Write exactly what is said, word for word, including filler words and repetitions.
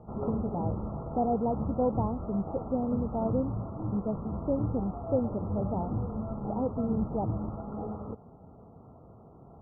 think about that I'd like to go back and sit down in the garden and just think and think until dark, without being interrupted.